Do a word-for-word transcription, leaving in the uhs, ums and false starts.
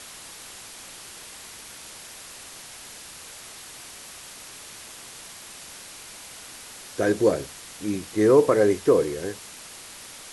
Tal cual. Y quedó para la historia, ¿eh?